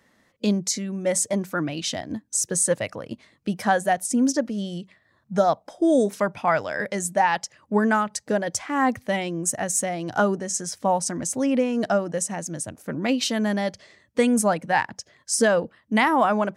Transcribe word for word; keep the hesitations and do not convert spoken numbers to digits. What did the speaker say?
into misinformation specifically, because that seems to be the pull for Parler, is that we're not going to tag things as saying, oh, this is false or misleading, oh, this has misinformation in it, things like that. So now I want to